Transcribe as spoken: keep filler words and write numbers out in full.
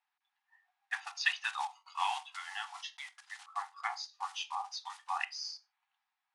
Er verzichtet auf Grautöne und spielt mit dem Kontrast von Schwarz und Weiß.